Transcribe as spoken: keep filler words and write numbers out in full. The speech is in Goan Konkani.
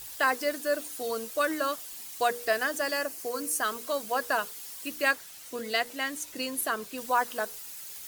ताजेर जर फोन पडलो पडटना जाल्यार फोन सामको वता कित्याक फुडल्यांतल्यान स्क्रीन सामकी वाट लाग